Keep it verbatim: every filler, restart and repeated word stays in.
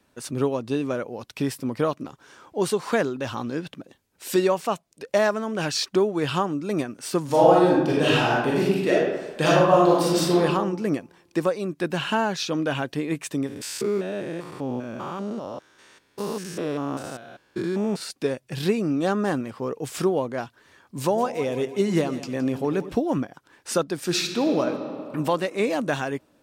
som rådgivare åt Kristdemokraterna. Och så skällde han ut mig. För jag fatt, även om det här stod i handlingen så var ju inte det här det viktiga. Det här var bara något som stod i handlingen. Det var inte det här som det här till rikstinget måste ringa människor och fråga vad är det egentligen ni håller på med? Så att du förstår vad det är det här